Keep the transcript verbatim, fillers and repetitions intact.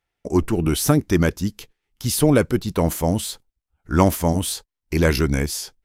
autour de cinq thématiques qui sont la petite enfance, l'enfance et la jeunesse.